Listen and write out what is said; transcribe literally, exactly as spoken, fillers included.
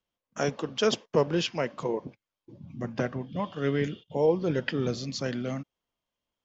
I could just publish my code, but that would not reveal all the little lessons I learned.